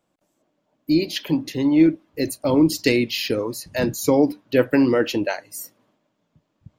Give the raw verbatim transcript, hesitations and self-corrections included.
Each continued its own stage shows and sold different merchandise.